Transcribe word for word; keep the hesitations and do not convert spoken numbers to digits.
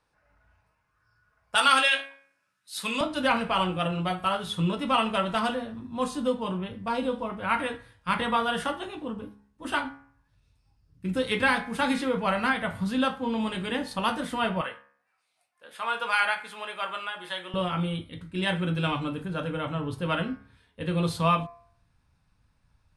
তা না হলে সুন্নত যদি আপনি পালন করেন বা তারা যদি সুন্নতি পালন করবে তাহলে মসজিদেও পড়বে, বাইরেও পড়বে, হাটে হাটে বাজারে সব জায়গায় পড়বে পোশাক। কিন্তু এটা পোশাক হিসেবে পড়ে না, এটা ফজিলতপূর্ণ মনে করে সলাতের সময় পড়ে। সময় তো ভাইরা কিছু মনে করবেন না, বিষয়গুলো আমি একটু ক্লিয়ার করে দিলাম আপনাদেরকে যাতে করে আপনারা বুঝতে পারেন, এতে কোনো সওয়াব